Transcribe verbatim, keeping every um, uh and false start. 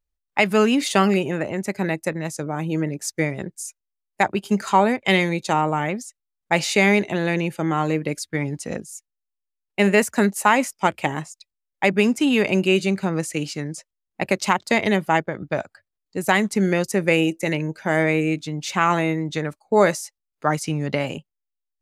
I believe strongly in the interconnectedness of our human experience, that we can color and enrich our lives by sharing and learning from our lived experiences. In this concise podcast, I bring to you engaging conversations like a chapter in a vibrant book, designed to motivate and encourage and challenge and, of course, brighten your day.